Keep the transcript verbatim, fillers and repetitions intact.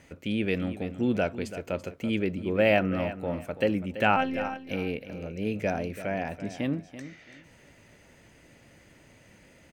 non concluda queste trattative di governo con Fratelli d'Italia e la Lega e i Freiheitlichen,